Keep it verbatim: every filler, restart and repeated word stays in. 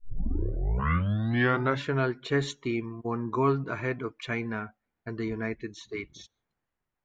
The national chess team won gold ahead of China and the United States.